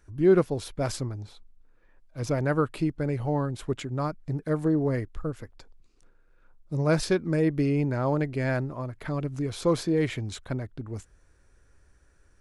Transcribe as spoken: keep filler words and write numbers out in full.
beautiful specimens, as I never keep any horns which are not in every way perfect, unless it may be now and again on account of the associations connected with them.